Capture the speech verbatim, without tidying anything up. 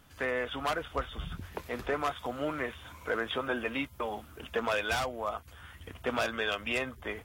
de sumar esfuerzos en temas comunes, prevención del delito, el tema del agua, el tema del medio ambiente,